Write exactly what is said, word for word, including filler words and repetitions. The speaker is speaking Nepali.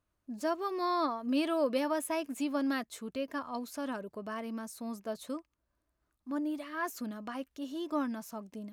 जब म मेरो व्यावसायिक जीवनमा छुटेका अवसरहरूको बारेमा सोच्दछु, म निराश हुनबाहेक केही गर्न सक्दिनँ।